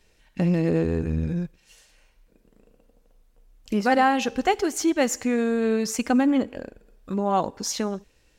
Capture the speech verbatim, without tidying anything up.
Euh... Et voilà, je, peut-être aussi parce que c'est quand même... Une... Bon, si on...